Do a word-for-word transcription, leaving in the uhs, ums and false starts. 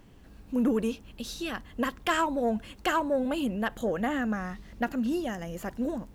มึงดูดิไอ้เหี้ยนัดเก้าโมงเก้าโมงไม่เห็นโผล่หน้ามานัดทำเหี้ยอะไรสัตว์ง่วง